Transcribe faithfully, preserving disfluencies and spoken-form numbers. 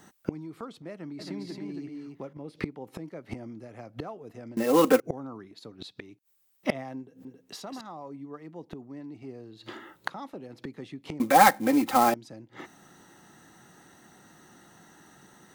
When you first met him, he seemed to be what most people think of him that have dealt with him, and a little bit ornery, so to speak. And somehow you were able to win his confidence because you came back many times and